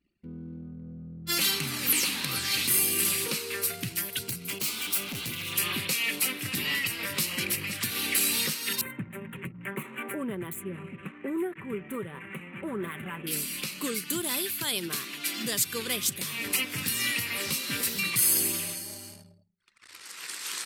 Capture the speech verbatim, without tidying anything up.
Una nació, una cultura, una ràdio. Cultura F M. Descobreix-te.